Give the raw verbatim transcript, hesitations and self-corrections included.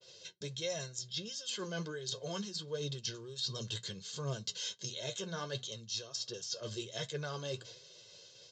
begins, Jesus, remember, is on his way to Jerusalem to confront the economic injustice of the economic